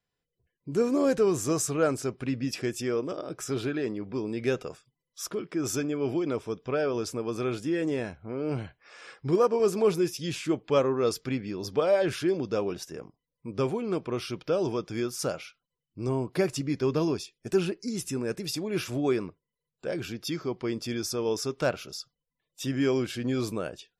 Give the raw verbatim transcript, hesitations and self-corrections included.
Давно этого засранца прибить хотел, но, к сожалению, был не готов. Сколько из-за него воинов отправилось на возрождение. Была бы возможность, еще пару раз прибил, с большим удовольствием. Довольно прошептал в ответ Саш. «Но как тебе это удалось? Это же истина, а ты всего лишь воин». Так же тихо поинтересовался Таршис. «Тебе лучше не знать»,